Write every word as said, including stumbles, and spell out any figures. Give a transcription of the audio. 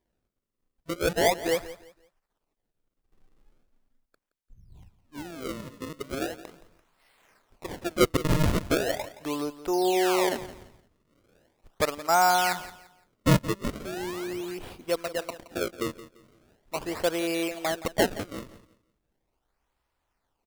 Dulu tuh pernah zaman-zaman masih sering main petak.